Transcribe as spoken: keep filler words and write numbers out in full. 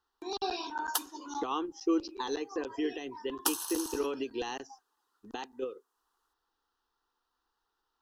Tom shoots Alex a few times, then kicks him through the glass back door.